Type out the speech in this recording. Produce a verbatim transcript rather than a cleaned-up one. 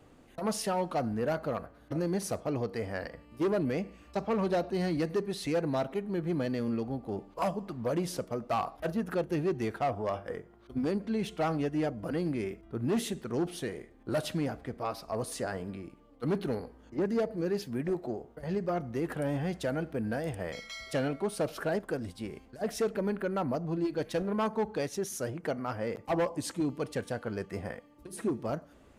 समस्याओं का निराकरण करने में सफल होते हैं, जीवन में सफल हो जाते हैं। यद्यपि शेयर मार्केट में भी मैंने उन लोगों को बहुत बड़ी सफलता अर्जित करते हुए देखा हुआ है। तो मेंटली स्ट्रांग यदि आप बनेंगे तो निश्चित रूप से लक्ष्मी आपके पास अवश्य आएंगी। तो मित्रों, यदि आप मेरे इस वीडियो को पहली बार देख रहे हैं, चैनल पे नए हैं, चैनल को सब्सक्राइब कर लीजिए, लाइक शेयर कमेंट करना मत भूलिएगा। चंद्रमा को कैसे सही करना है, अब इसके ऊपर चर्चा कर लेते हैं। इसके ऊपर